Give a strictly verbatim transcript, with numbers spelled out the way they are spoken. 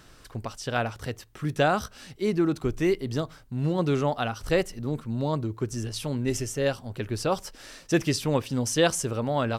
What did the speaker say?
qu'on partirait à la retraite plus tard, et de l'autre côté, eh bien, moins de gens à la retraite et donc moins de cotisations nécessaires en quelque sorte. Cette question financière, c'est vraiment, elle